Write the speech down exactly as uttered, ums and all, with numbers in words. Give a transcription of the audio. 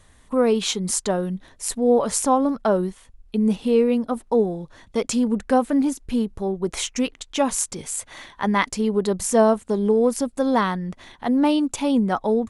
Operation Stone swore a solemn oath in the hearing of all that he would govern his people with strict justice, and that he would observe the laws of the land and maintain the old